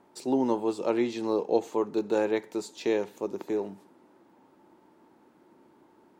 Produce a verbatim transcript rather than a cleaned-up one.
Luna was originally offered the director's chair for the film.